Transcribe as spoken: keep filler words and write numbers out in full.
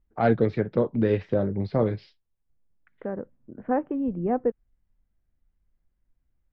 al concierto de este álbum, ¿sabes? Claro, sabes que yo iría, pero